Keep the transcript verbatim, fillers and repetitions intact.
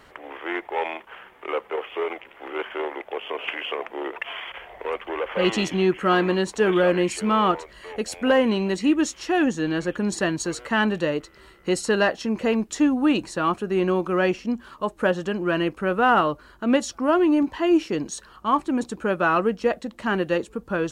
trouvé comme la personne qui pouvait faire le consensus entre Haiti's new Prime Minister, René Smart, explaining that he was chosen as a consensus candidate. His selection came two weeks after the inauguration of President René Préval, amidst growing impatience after Mister Préval rejected candidates proposed